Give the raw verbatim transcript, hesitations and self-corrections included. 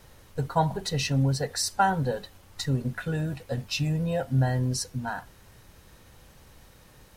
The competition was expanded to include a junior men's match.